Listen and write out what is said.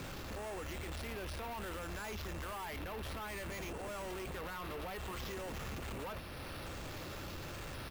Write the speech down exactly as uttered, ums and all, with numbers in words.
forward. You can see the cylinders are nice and dry. No sign of any oil leak around the wiper seal whatsoever.